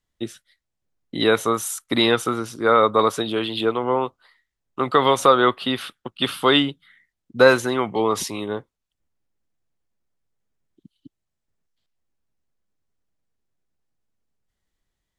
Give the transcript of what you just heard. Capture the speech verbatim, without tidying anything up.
E essas crianças e adolescentes de hoje em dia não vão, nunca vão saber o que, o que foi desenho bom assim, né?